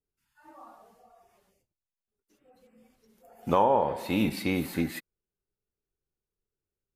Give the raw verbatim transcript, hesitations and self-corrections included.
No, sì, sì, sì, sì.